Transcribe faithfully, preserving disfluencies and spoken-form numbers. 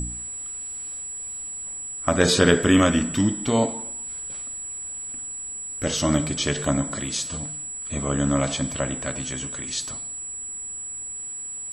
ad essere prima di tutto persone che cercano Cristo e vogliono la centralità di Gesù Cristo.